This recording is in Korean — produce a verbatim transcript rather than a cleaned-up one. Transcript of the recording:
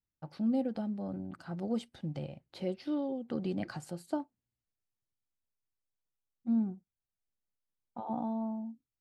나 국내로도 한번 가보고 싶은데, 제주도 니네 갔었어? 응. 어,